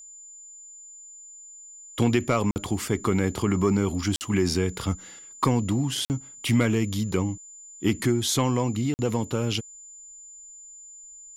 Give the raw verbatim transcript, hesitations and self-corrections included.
Ton départ m'a trop fait connaître le bonheur où je saoulais être, quand douce tu m'allais guidant, et que, sans languir davantage,